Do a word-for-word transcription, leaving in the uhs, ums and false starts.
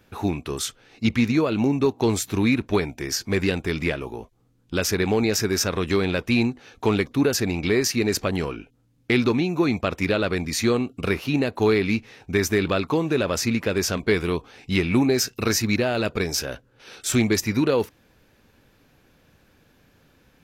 juntos y pidió al mundo construir puentes mediante el diálogo. La ceremonia se desarrolló en latín, con lecturas en inglés y en español. El domingo impartirá la bendición Regina Coeli desde el balcón de la Basílica de San Pedro y el lunes recibirá a la prensa. Su investidura oficial